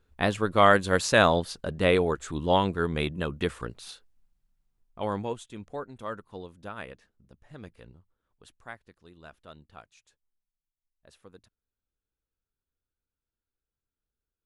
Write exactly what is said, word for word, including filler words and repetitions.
As regards ourselves, a day or two longer made no difference. Our most important article of diet, the pemmican, was practically left untouched. As for the